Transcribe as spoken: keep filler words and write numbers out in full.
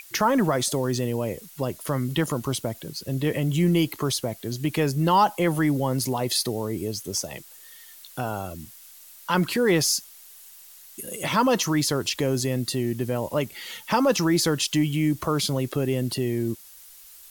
trying to write stories anyway, like from different perspectives and and unique perspectives, because not everyone's life story is the same. Um, I'm curious, how much research goes into develop, like how much research do you personally put into